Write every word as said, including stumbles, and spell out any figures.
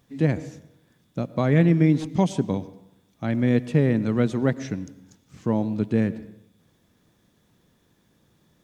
death, that by any means possible I may attain the resurrection from the dead.